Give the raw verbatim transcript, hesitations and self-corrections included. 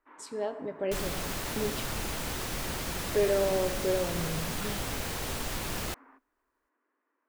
Ciudad me parece mucho, pero, pero, mm,